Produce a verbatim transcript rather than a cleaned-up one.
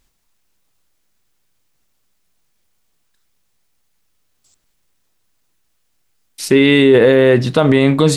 Sí, eh, yo también